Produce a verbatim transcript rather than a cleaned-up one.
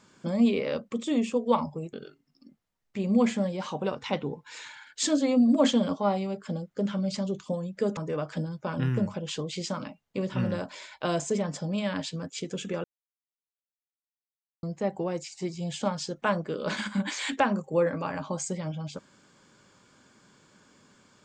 可能也不至于说挽回的，比陌生人也好不了太多。甚至于陌生人的话，因为可能跟他们相处同一个档，对吧？可能反而能更嗯快的熟悉上来，因为他们嗯的呃思想层面啊什么，其实都是比较。嗯，在国外其实已经算是半个半个国人吧，然后思想上是